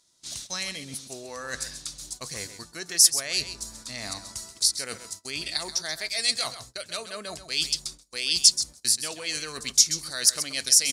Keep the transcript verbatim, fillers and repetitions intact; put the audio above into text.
planning for. Okay, we're good this way. Now, just gotta wait out traffic and then go. No, no, no, no, wait, wait. There's no way that there would be two cars coming at the same